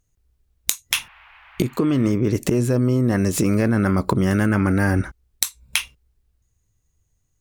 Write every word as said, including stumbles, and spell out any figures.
ikumi n'ibiri teeza amaina nizingana na makumi ana na munaana.